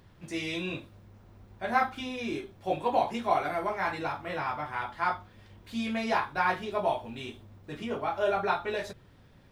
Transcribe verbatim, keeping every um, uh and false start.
จริงแล้วถ้าพี่ผมก็บอกพี่ก่อนแล้วไงว่างานนี้รับไม่รับอะครับถ้าพี่ไม่อยากได้พี่ก็บอกผมดิแต่พี่บอกว่าเออรับรับไปเลย